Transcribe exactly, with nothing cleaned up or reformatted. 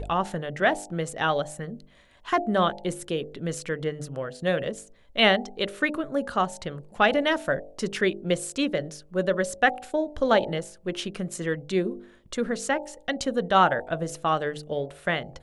often addressed Miss Allison, had not escaped Mister Dinsmore's notice, and it frequently cost him quite an effort to treat Miss Stevens with a respectful politeness which he considered due to her sex and to the daughter of his father's old friend.